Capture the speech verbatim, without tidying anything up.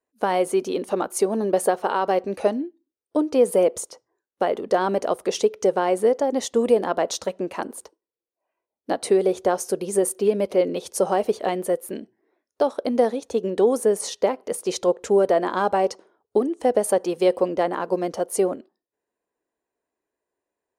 weil sie die Informationen besser verarbeiten können, und dir selbst, weil du damit auf geschickte Weise deine Studienarbeit strecken kannst. Natürlich darfst du dieses Stilmittel nicht zu häufig einsetzen, doch in der richtigen Dosis stärkt es die Struktur deiner Arbeit und verbessert die Wirkung deiner Argumentation.